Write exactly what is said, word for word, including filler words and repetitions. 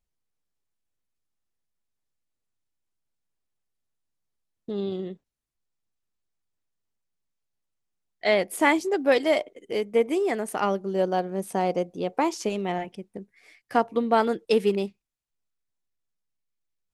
Hmm. Evet, sen şimdi böyle e, dedin ya nasıl algılıyorlar vesaire diye. Ben şeyi merak ettim. Kaplumbağanın evini.